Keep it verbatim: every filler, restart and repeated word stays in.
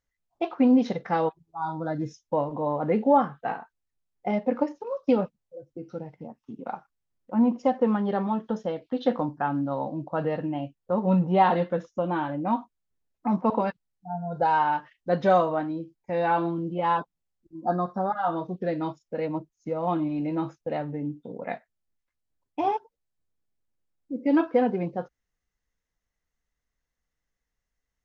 e quindi cercavo una valvola di sfogo adeguata. Eh, per questo motivo ho fatto la scrittura creativa. Ho iniziato in maniera molto semplice comprando un quadernetto, un diario personale, no? Un po' come facciamo da, da giovani, che avevamo un diario, annotavamo tutte le nostre emozioni, le nostre avventure. E piano piano è diventato